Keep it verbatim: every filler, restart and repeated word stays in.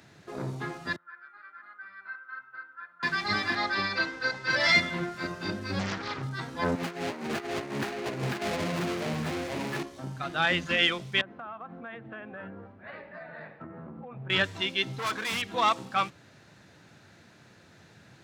Kad aizēju pie tavas meitenes, un priecīgi to gribu apkamt.